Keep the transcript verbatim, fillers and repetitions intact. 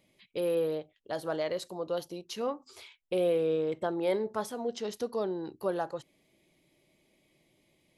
eh, las Baleares, como tú has dicho. Eh, también pasa mucho esto con, con la costa